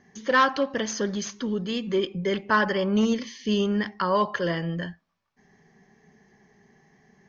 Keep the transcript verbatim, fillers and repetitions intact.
Registrato presso gli studi de- del padre Neil Finn a Auckland.